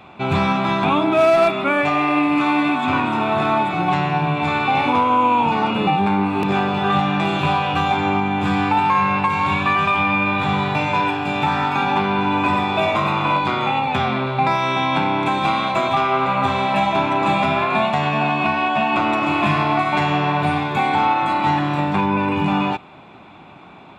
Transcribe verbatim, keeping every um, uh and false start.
On the pages of the holy book.